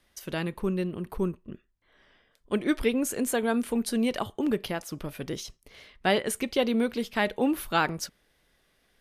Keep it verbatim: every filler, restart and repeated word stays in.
für deine Kundinnen und Kunden. Und übrigens, Instagram funktioniert auch umgekehrt super für dich, weil es gibt ja die Möglichkeit, Umfragen zu